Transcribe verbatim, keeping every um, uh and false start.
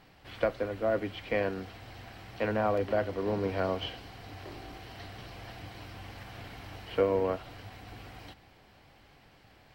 Stuffed in a garbage can in an alley back of a rooming house. So, uh,